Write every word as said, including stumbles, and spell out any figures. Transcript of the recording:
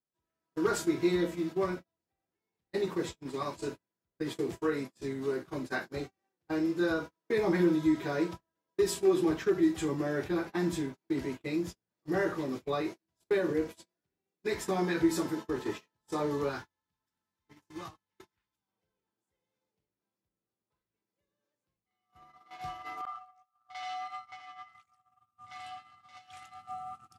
the recipe here. If you want any questions answered, please feel free to uh, contact me. And uh, being I'm here in the U K, this was my tribute to America and to B B King's. America on the plate, spare ribs. Next time it'll be something British. So, uh,